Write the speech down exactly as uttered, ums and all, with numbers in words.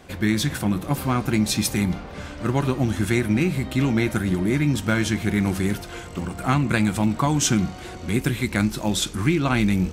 bezig van het afwateringssysteem. Er worden ongeveer negen kilometer rioleringsbuizen gerenoveerd door het aanbrengen van kousen, beter gekend als relining.